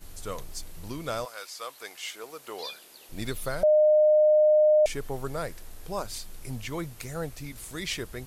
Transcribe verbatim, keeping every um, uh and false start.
Stones. Blue Nile has something she'll adore. Need a fast ship overnight? Plus, enjoy guaranteed free shipping